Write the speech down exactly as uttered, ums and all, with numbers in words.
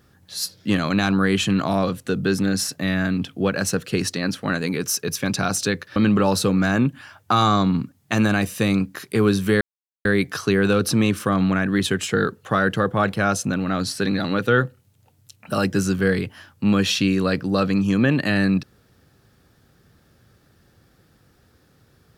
you know, an admiration of the business and what S F K stands for. And I think it's it's fantastic. Women, but also men. Um, and then I think it was very, very clear, though, to me from when I'd researched her prior to our podcast and then when I was sitting down with her, that, like, this is a very mushy, like, loving human. And